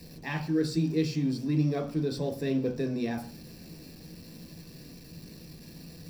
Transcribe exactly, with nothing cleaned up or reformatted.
accuracy issues leading up through this whole thing, but then the after.